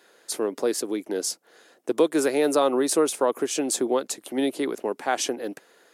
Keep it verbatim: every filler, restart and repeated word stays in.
from a place of weakness. The book is a hands-on resource for all Christians who want to communicate with more passion and